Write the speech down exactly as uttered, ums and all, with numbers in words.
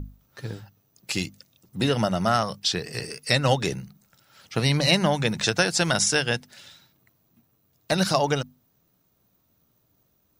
כן. כי בידרמן אמר שאין עוגן. עכשיו, אם אין עוגן, כשאתה יוצא מהסרט, אין לך עוגן